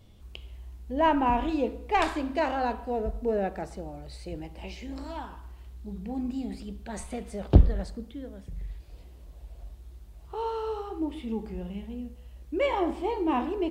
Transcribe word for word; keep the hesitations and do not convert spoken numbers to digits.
La Marie casse în cara la cour de la casserole, se met à jurer. Au bondi, on s'y passe sept heures toute la scouture. Ah, monsieur le curé, mais enfin, Marie, mais